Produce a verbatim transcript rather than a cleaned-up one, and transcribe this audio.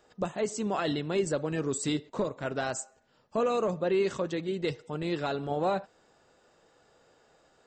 به حیث معلمه زبان روسی کار کرده است. حالا رهبری خواجگی دهقانی قلماوه